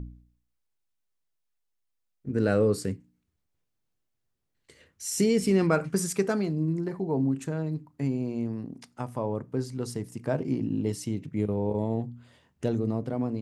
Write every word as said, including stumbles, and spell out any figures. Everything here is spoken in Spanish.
de la doce. Sí, sin embargo, pues es que también le jugó mucho en- em, a favor pues los safety car y le sirvió de alguna otra manera